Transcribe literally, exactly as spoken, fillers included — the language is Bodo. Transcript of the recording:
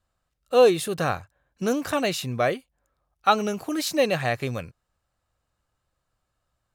ओइ सुधा, नों खानाय सिनबाय! आं नोंखौनो सिनायनो हायाखैमोन!